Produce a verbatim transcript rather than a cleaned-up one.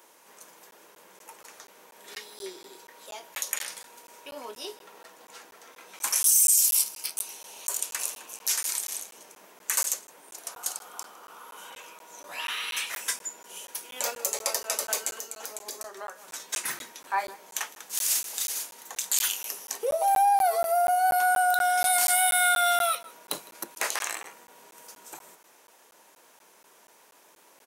이, 이거 뭐지? 하이.